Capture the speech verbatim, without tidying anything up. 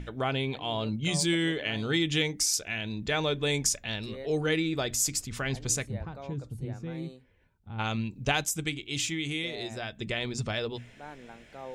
running on Yuzu and Ryujinx and download links and already like sixty frames per second patches for P C. Um, that's the big issue here, is that the game is available